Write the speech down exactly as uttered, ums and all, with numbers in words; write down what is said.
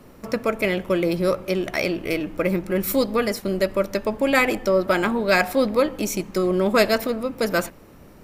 porque en el colegio, el, el, el, por ejemplo, el fútbol es un deporte popular y todos van a jugar fútbol, y si tú no juegas fútbol, pues vas